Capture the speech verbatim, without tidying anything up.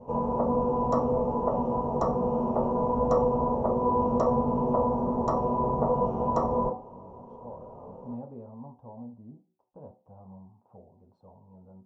När jag ber honom ta mig dit berättar han om fågelsången, den